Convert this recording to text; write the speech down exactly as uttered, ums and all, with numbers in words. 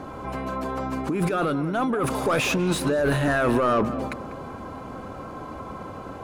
We've got a number of questions that have uh,